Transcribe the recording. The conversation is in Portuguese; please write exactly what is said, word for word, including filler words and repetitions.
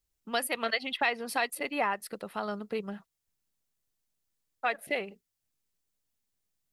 Uma semana a gente faz um só de seriados que eu tô falando, prima. Pode ser.